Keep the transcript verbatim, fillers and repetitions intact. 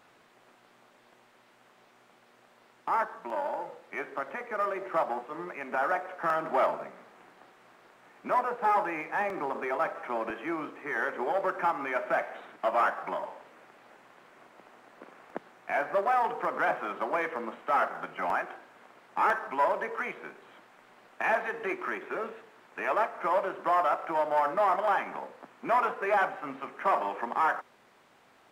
Arc blow is particularly troublesome in direct current welding. Notice how the angle of the electrode is used here to overcome the effects of arc blow. As the weld progresses away from the start of the joint, arc blow decreases. As it decreases, the electrode is brought up to a more normal angle. Notice the absence of trouble from arc